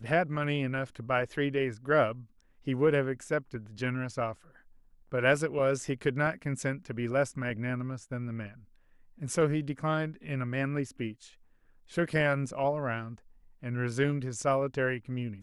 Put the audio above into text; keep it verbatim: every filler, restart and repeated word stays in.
had money enough to buy three days' grub, he would have accepted the generous offer. But as it was, he could not consent to be less magnanimous than the men, and so he declined in a manly speech, shook hands all around, and resumed his solitary communing.